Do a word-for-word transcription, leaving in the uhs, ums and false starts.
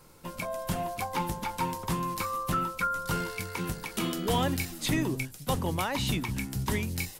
One, two, buckle my shoe. Three,